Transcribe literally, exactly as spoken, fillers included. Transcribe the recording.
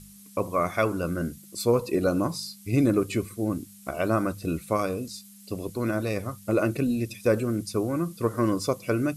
أبغى أحوله من صوت إلى نص. هنا لو تشوفون علامة الفايلز تضغطون عليها. الآن كل اللي تحتاجون تسوونه تروحون لسطح المك